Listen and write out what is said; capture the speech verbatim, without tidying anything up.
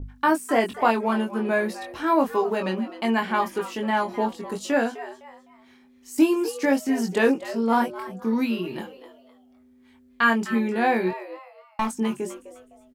As said by one of the most powerful women in the house of Chanel Haute Couture, seamstresses don't like green. And who knows, ask Nick is